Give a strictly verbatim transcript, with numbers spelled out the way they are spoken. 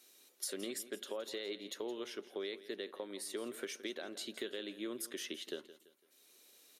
Zunächst betreute er editorische Projekte der Kommission für spätantike Religionsgeschichte.